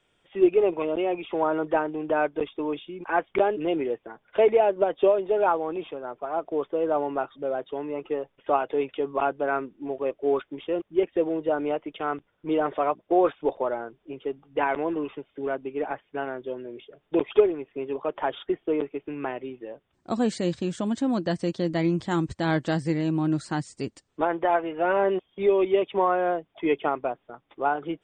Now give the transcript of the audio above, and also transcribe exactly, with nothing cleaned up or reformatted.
رسیدگی نمی‌کنه. یعنی اگه شما الان دندون درد داشته باشی اصلا نمیرسن. خیلی از بچه‌ها اینجا روانی شدن، فقط قرصای روانبخش به بچه‌ها میگن که ساعتایی که بعد برن موقع قرص میشه یک سوم جمعیتی کم میرن فقط قرص بخورن، اینکه درمان روشون صورت بگیره اصلا انجام نمیشه. دکتری نیست که اینجا بخواد تشخیص بده که کسی مریضه. آقای شیخی شما چه مدته که در این کمپ در جزیره مانوس هستید؟ من دقیقاً سی و یک ماه توی کمپ هستم و هیچ